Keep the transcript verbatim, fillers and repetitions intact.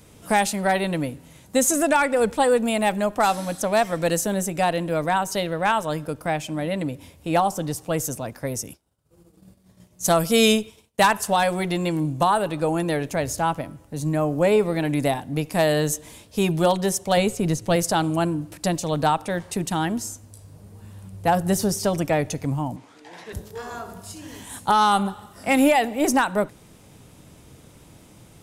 crashing right into me. This is the dog that would play with me and have no problem whatsoever, but as soon as he got into a state of arousal, he'd go crashing right into me. He also displaces like crazy. So he, that's why we didn't even bother to go in there to try to stop him. There's no way we're going to do that because he will displace. He displaced on one potential adopter two times. That, this was still the guy who took him home. Oh, geez. Um, and he had, he's not broken.